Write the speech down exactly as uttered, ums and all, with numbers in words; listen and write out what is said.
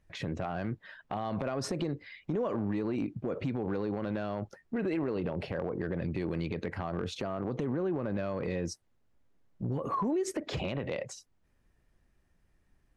action time. Um, but I was thinking, you know what really, what people really want to know? Really, they really don't care what you're going to do when you get to Congress, John. What they really want to know is, wh- who is the candidate?